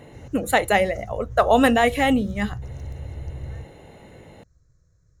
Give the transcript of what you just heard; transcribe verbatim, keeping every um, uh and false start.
หนูใส่ใจแล้ว แต่ว่ามันได้แค่นี้อะค่ะ